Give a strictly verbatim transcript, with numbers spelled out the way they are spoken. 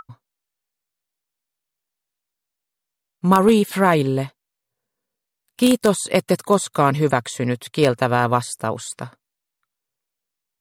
Marie Fraille. Kiitos, ettet koskaan hyväksynyt kieltävää vastausta.